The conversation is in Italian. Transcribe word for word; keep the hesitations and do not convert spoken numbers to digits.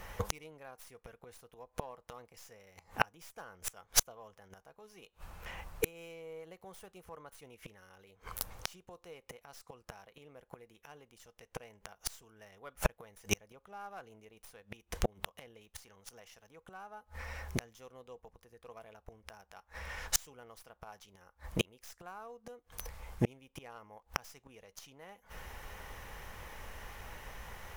Ti ringrazio per questo tuo apporto, anche se a distanza, stavolta è andata così. E le consuete informazioni finali. Ci potete ascoltare il mercoledì alle diciotto e trenta sulle web frequenze di Radioclava, l'indirizzo è bit.ly slash Radioclava. Dal giorno dopo potete trovare la puntata sulla nostra pagina di Mixcloud. Vi invitiamo a seguire Cine